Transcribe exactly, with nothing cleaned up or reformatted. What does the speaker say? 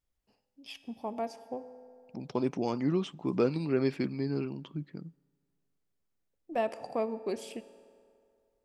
Je comprends pas trop. Vous me prenez pour un nulos ou quoi? Bah non, j'ai jamais fait le ménage dans le truc. Bah pourquoi vous postulez?